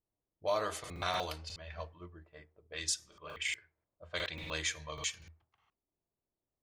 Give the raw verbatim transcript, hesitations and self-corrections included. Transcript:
Water from moulins may help lubricate the base of the glacier, affecting glacial motion.